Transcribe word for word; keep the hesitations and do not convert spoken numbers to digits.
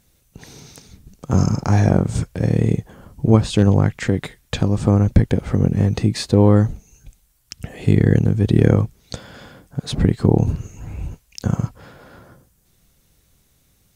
Uh, I have a Western Electric telephone I picked up from an antique store here in the video. That's pretty cool. Uh,